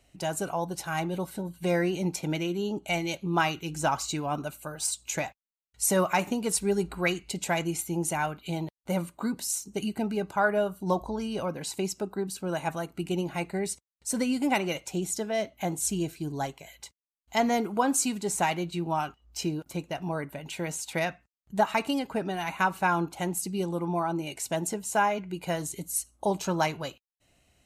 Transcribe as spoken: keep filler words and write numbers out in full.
does it all the time, it'll feel very intimidating and it might exhaust you on the first trip. So I think it's really great to try these things out in, they have groups that you can be a part of locally, or there's Facebook groups where they have like beginning hikers so that you can kind of get a taste of it and see if you like it. And then once you've decided you want to take that more adventurous trip, the hiking equipment I have found tends to be a little more on the expensive side because it's ultra lightweight.